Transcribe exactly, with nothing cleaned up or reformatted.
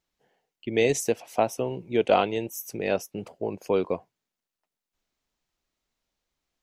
Gemäß der Verfassung Jordaniens zum ersten Thronfolger.